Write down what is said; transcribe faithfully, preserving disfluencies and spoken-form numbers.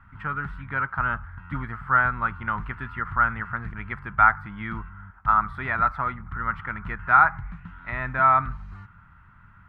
each other, so you gotta kind of do with your friend, like, you know, gift it to your friend, your friend's gonna gift it back to you. Um, so yeah, that's how you're pretty much gonna get that. And um,